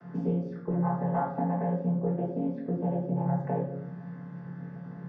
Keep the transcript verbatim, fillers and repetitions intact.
siis, kui ma selle aastaga käisin, kuigi siis, kui see residemas käib.